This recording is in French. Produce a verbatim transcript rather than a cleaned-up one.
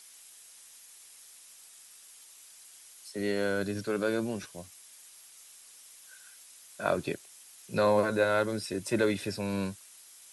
C'est euh, Les Étoiles Vagabondes, je crois. Ah, ok. Non, le dernier album, c'est tu sais, là où il fait son,